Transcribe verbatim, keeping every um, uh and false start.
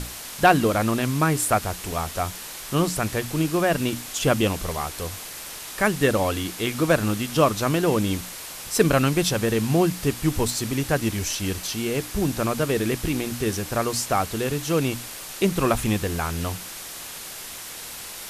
Da allora non è mai stata attuata, nonostante alcuni governi ci abbiano provato. Calderoli e il governo di Giorgia Meloni sembrano invece avere molte più possibilità di riuscirci e puntano ad avere le prime intese tra lo Stato e le regioni entro la fine dell'anno.